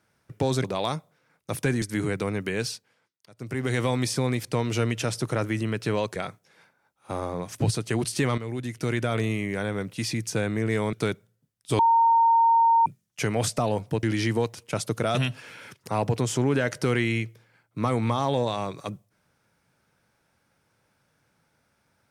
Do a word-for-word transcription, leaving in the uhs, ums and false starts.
pozrela a vtedy zdvihuje do nebies. A ten príbeh je veľmi silný v tom, že my častokrát vidíme tie veľké. A v podstate uctievame ľudí, ktorí dali, ja neviem, tisíce, milión, to je zo čo im ostalo, podili život častokrát. Mm. A potom sú ľudia, ktorí majú málo a, a